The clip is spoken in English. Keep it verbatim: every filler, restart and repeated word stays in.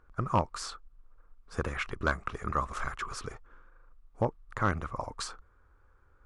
"An ox," said Ashley blankly and rather fatuously. "What kind of ox?"